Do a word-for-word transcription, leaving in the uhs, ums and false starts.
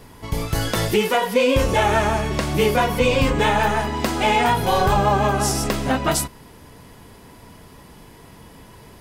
Viva a vida, viva a vida, é a voz da pastora.